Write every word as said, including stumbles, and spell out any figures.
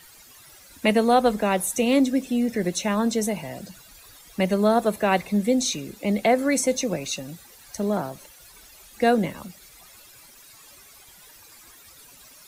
May the love of God stand with you through the challenges ahead. May the love of God convince you in every situation to love. Go now.